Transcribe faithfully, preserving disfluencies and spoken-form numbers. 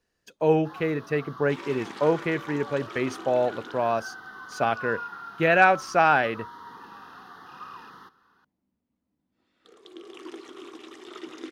It's okay to take a break. It is okay for you to play baseball, lacrosse, soccer. Get outside.